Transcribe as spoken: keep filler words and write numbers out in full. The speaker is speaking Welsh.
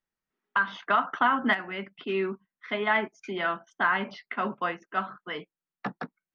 Allgo clawdd newydd, ciw, chaeau suo, saets, cowbois, gochli.